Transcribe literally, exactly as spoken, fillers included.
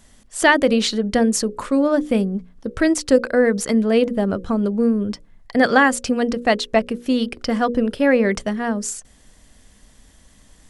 Sad that he should have done so cruel a thing, the prince took herbs and laid them upon the wound, and at last he went to fetch Bécafigue to help him carry her to the house.